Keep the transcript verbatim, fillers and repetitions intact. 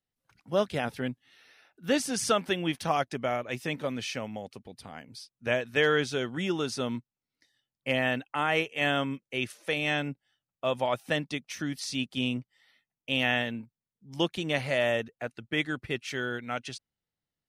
Well, Catherine, this is something we've talked about, I think, on the show multiple times, that there is a realism, and I am a fan of authentic truth-seeking and looking ahead at the bigger picture, not just